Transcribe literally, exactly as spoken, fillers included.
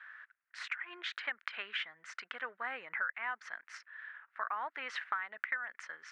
Strange temptations to get away in her absence, for all these fine appearances